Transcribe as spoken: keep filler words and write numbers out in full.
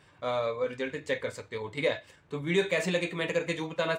Result check कर सकते हो, ठीक है। तो वीडियो कैसी लगी कमेंट करके जो बताना